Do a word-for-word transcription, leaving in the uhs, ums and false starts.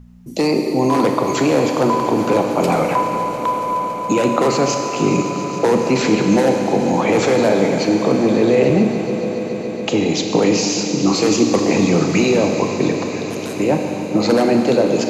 Que uno le confía es cuando cumple la palabra. Y hay cosas que Oti firmó como jefe de la delegación con el E L N que después, no sé si porque se le olvida o porque le olvida, no solamente las descartó,